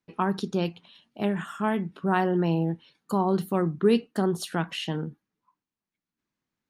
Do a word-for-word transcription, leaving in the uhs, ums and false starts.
Architect Erhard Brielmaier called for brick construction.